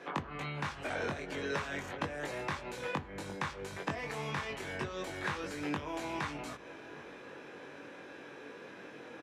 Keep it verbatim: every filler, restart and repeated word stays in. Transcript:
I like it like that. They gon' make it up cause they know